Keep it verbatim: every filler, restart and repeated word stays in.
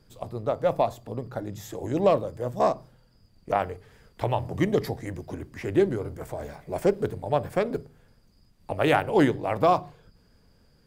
adında Vefaspor'un kalecisi. O yıllarda Vefa yani tamam bugün de çok iyi bir kulüp. Bir şey demiyorum Vefa'ya. Laf etmedim aman efendim. Ama yani o yıllarda